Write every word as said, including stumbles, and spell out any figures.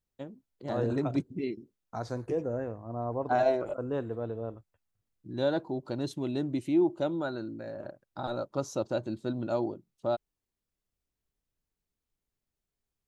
فاهم؟ يعني ايوه حق. الليمبي عشان كده ايوه انا برضو كنت ايوه، بخليه اللي بالي بالك. اللي بالك، وكان اسمه الليمبي فيه، وكمل ال- على القصه بتاعت الفيلم الاول.